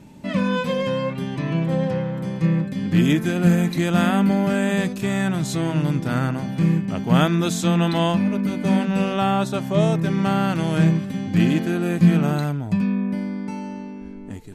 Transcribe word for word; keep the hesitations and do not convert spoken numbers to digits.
Ditele che l'amo e che non sono lontano, ma quando sono morto con la sua foto in mano, e ditele che l'amo